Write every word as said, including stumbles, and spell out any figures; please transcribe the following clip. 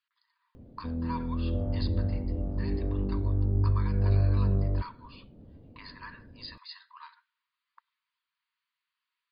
El tragus és petit, dret i puntegut, amagat darrere l'antitragus, que és gran i semicircular.